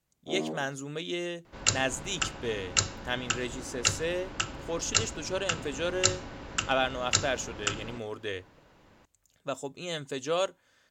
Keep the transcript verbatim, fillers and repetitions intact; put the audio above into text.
یک منظومه نزدیک به همین رژیس سه خورشیدش دچار انفجار ابرنواختر شده، یعنی مرده. و خب این انفجار